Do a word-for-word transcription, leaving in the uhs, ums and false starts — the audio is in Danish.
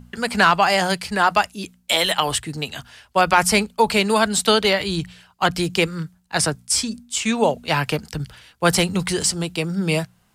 med knapper, og jeg havde knapper i alle afskygninger. Hvor jeg bare tænkte, okay, nu har den stået der i, og det er gennem, altså ti til tyve år, jeg har gemt dem. Hvor jeg tænkte, nu gider jeg simpelthen ikke gemme dem mere.